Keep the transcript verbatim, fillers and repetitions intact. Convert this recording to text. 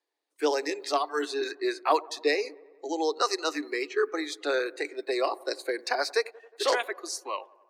Filling in, Zombers is, is out today. A little, nothing nothing major, but he's uh, taking the day off. That's fantastic. The so, traffic was slow.